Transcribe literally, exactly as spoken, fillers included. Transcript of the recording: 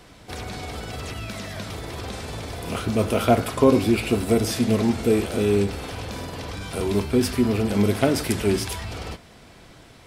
No, chyba ta Hard Corps jeszcze w wersji norm tej yy, europejskiej, może nie amerykańskiej, to jest